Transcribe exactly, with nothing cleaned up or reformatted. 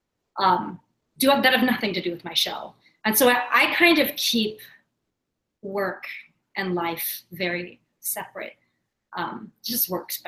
um, do that have nothing to do with my show. And so I, I kind of keep work and life very separate. Um, just works